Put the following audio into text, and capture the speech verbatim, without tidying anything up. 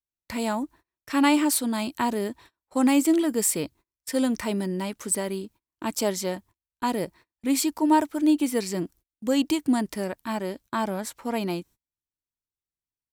जोबथायाव, खानाइ हास'नाय आरो हनायजों लोगोसे सोलोंथाइ मोननाय पुजारी, आचार्य आरो ऋषिकुमारफोरनि गेजेरजों वैदिक मोन्थोर आरो आरज फरायनाय।